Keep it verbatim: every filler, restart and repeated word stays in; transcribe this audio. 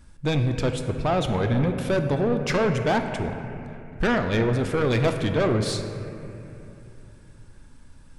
Then he touched the plasmoid and it fed the whole charge back to him. Apparently it was a fairly hefty dose.